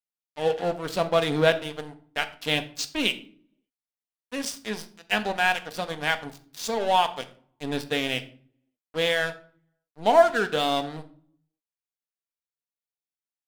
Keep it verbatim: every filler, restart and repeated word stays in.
over somebody who hadn't even got the chance to speak. This is emblematic of something that happens so often in this day and age, where martyrdom